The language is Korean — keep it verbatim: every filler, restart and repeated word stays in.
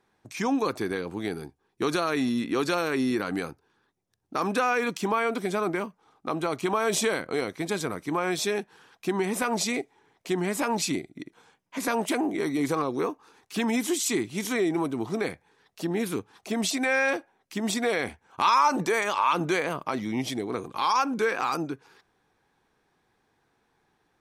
귀여운 것 같아, 내가 보기에는. 여자아이, 여자아이라면. 남자아이도 김하연도 괜찮은데요? 남자, 김하연 씨. 예, 괜찮잖아. 김하연 씨, 김혜상 씨, 김혜상 씨. 해상창 이상하고요. 김희수 씨. 희수의 이름은 좀 흔해. 김희수. 김신혜, 김신혜. 안 돼, 안 돼. 아, 윤신혜구나. 안 돼, 안 돼.